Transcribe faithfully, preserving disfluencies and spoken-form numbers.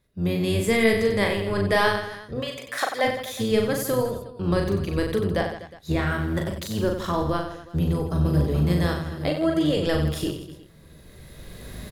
Manager ꯑꯗꯨꯅ ꯑꯩꯉꯣꯟꯗ ꯃꯤꯠ ꯈꯞꯂꯛꯈꯤ ꯑꯃꯁꯨꯡ ꯃꯗꯨꯒꯤ ꯃꯇꯨꯡꯗ ꯌꯥꯝꯅ ꯑꯀꯤꯕ ꯐꯥꯎꯕ ꯃꯤꯅꯣꯛ ꯑꯃꯒ ꯂꯣꯏꯅꯅ ꯑꯩꯉꯣꯟꯗ ꯌꯦꯡꯂꯝꯈꯤ꯫